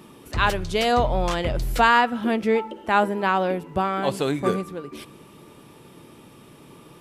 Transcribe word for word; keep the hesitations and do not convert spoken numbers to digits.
Out of jail on five hundred thousand dollars bond oh, so he for good. his release.